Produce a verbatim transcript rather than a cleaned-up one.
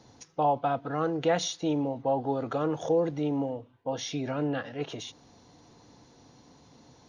با ببران گشتیم و با گرگان خوردیم و با شیران نعره کشیدیم.